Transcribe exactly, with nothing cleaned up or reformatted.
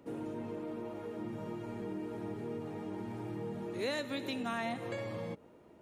Everything I am.